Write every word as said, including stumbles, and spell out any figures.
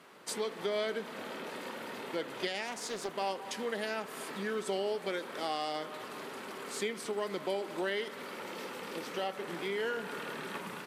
Look good. The gas is about two and a half years old, but it uh, seems to run the boat great. Let's drop it in gear.